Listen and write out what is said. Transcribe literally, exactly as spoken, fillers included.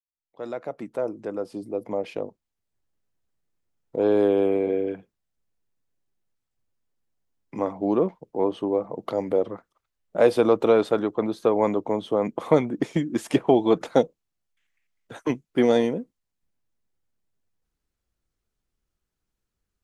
¿Cuál es la capital de las Islas Marshall? Eh, ¿Majuro o Suba o Canberra? Ah, ese la otra vez salió cuando estaba jugando con Swan. Es que Bogotá, ¿te imaginas?